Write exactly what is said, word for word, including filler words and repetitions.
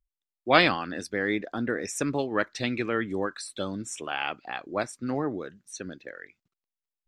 Wyon is buried under a simple rectangular York stone slab at West Norwood Cemetery.